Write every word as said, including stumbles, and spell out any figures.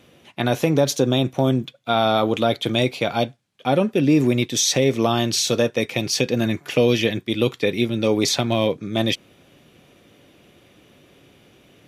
And I think that's the main point uh, I would like to make here. I I don't believe we need to save lines so that they can sit in an enclosure and be looked at, even though we somehow managed